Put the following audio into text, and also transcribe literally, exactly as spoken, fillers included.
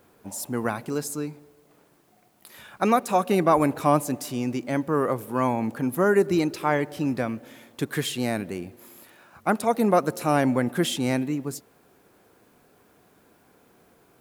miraculously. I'm not talking about when Constantine, the emperor of Rome, converted the entire kingdom to Christianity. I'm talking about the time when Christianity was